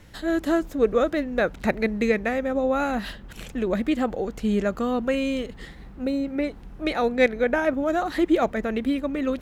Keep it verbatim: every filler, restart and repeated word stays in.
ถ้าถ้าสมมติว่าเป็นแบบถัดเงินเดือนได้ไหมเพราะว่าหรือว่าให้พี่ทำโอทีแล้วก็ไม่ไม่ไม่ไม่เอาเงินก็ได้เพราะว่าถ้าให้พี่ออกไปตอนนี้พี่ก็ไม่รู้